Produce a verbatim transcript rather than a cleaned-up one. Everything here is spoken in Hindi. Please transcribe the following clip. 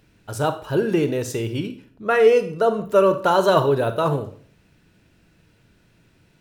ताज़ा फल लेने से ही मैं एकदम तरोताज़ा हो जाता हूँ।